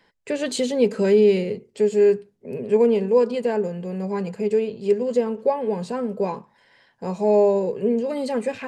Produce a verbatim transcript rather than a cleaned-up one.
就是其实你可以，就是嗯如果你落地在伦敦的话，你可以就一一路这样逛，往上逛。然后，你如果你想去海